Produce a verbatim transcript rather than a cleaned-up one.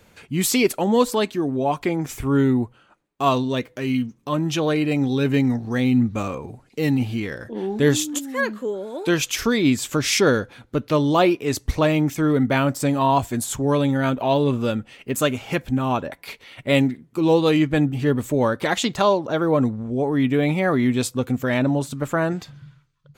You see, it's almost like you're walking through a, like a undulating living rainbow in here. Ooh. There's That's kind of cool. There's trees for sure, but the light is playing through and bouncing off and swirling around all of them. It's like hypnotic. And Lola, you've been here before. Actually, tell everyone, what were you doing here? Were you just looking for animals to befriend?